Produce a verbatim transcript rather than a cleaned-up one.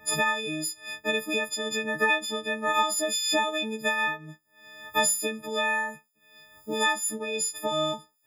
values, but if we have children or grandchildren, we're also showing them a simpler, less wasteful